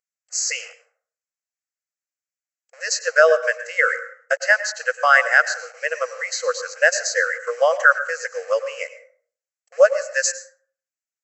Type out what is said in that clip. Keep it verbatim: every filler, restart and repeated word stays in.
C. This development theory attempts to define absolute minimum resources necessary for long-term physical well-being. What is this?